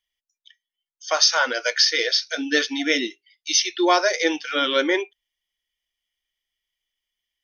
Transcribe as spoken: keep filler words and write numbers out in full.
Façana d'accés en desnivell i situada entre l'element